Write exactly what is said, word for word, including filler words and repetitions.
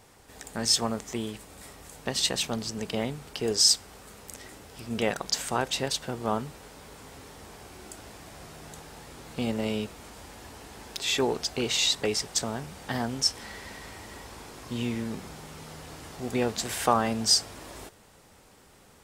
Now this is one of the best chest runs in the game, because you can get up to five chests per run in a short-ish space of time, and you will be able to find